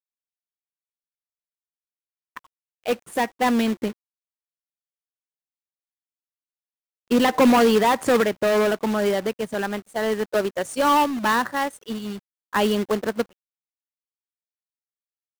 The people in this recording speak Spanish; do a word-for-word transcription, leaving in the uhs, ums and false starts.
Exactamente. Y la comodidad, sobre todo, la comodidad de que solamente sales de tu habitación, bajas y ahí encuentras lo que